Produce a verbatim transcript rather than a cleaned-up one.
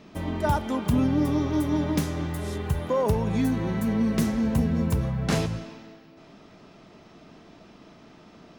Got the blues for you.